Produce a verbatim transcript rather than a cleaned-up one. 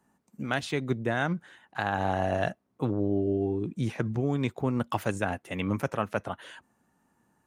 ماشية قدام آه ويحبون يكون قفزات يعني من فترة لفترة.